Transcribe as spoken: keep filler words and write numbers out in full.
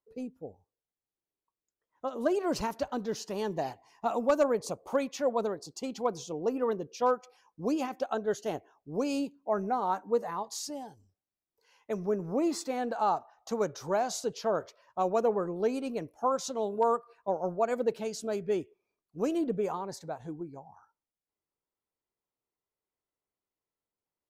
people. Uh, leaders have to understand that. Uh, whether it's a preacher, whether it's a teacher, whether it's a leader in the church, we have to understand we are not without sin. And when we stand up to address the church, uh, whether we're leading in personal work or, or whatever the case may be, we need to be honest about who we are.